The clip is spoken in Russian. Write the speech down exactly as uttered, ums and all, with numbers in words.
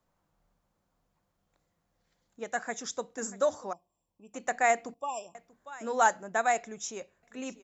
Я так хочу, чтобы ты сдохла, ведь ты такая тупая. Ну ладно, давай ключи. Клип